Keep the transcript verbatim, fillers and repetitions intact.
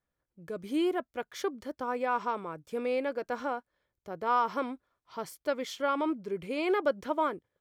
गभीरप्रक्षुब्धतायाः माध्यमेन गतः तदा अहं हस्तविश्रामं दृढेन बद्धवान्।